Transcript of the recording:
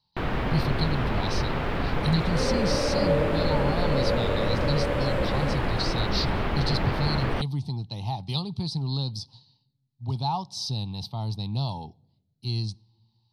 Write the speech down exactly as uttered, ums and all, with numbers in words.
If you give it dressing. And you can see Sid well around this man, at least the concept of Sid is just pervading everything that they have. The only person who lives without sin, as far as they know, is